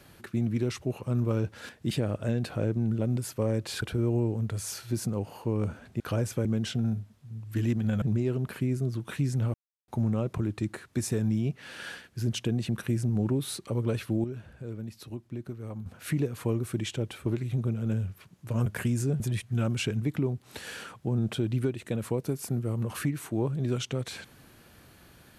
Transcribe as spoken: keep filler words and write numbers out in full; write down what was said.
Queen Widerspruch an, weil ich ja allenthalben landesweit höre und das wissen auch äh, die Kreiswahlmenschen, wir leben in einer mehreren Krisen, so krisenhaft Kommunalpolitik bisher nie. Wir sind ständig im Krisenmodus, aber gleichwohl, äh, wenn ich zurückblicke, wir haben viele Erfolge für die Stadt verwirklichen können. Eine wahre Krise, eine ziemlich dynamische Entwicklung und äh, die würde ich gerne fortsetzen. Wir haben noch viel vor in dieser Stadt.